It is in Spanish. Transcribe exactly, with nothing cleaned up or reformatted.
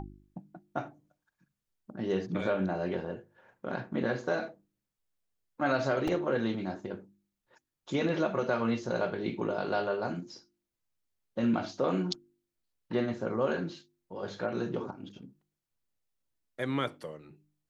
Oye, no saben nada qué hacer. Ah, mira, esta me la sabría por eliminación. ¿Quién es la protagonista de la película La La Land? ¿Emma Stone, Jennifer Lawrence o Scarlett Johansson? Emma Stone.